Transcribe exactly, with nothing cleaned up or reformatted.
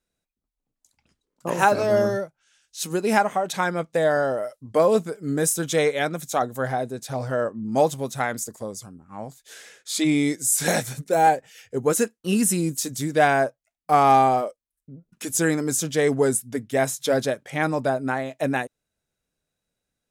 Oh, Heather she really had a hard time up there. Both Mister J and the photographer had to tell her multiple times to close her mouth. She said that it wasn't easy to do that, uh, considering that Mister J was the guest judge at panel that night, and that